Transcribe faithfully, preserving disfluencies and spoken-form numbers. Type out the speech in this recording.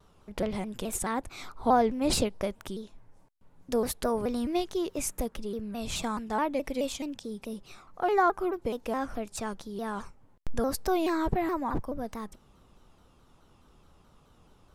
दुल्हन के साथ हॉल में शिरकत की। दोस्तों, वलीमे की इस तकरीब में शानदार डेकोरेशन की गई और लाखों रुपए का खर्चा किया। दोस्तों, यहाँ पर हम आपको बताते